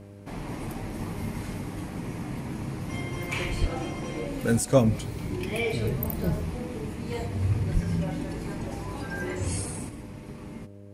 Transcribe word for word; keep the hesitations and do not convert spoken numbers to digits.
Wenn es kommt.